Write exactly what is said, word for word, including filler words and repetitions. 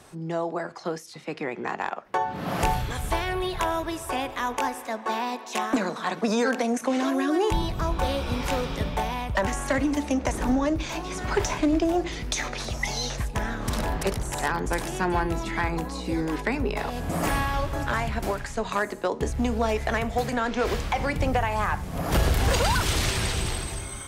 nowhere close to figuring that out. My family always said I was the bad child. There are a lot of weird things going on around me. I'm starting to think that someone is pretending to be me. It sounds like someone's trying to frame you. I have worked so hard to build this new life, and I'm holding on to it with everything that I have.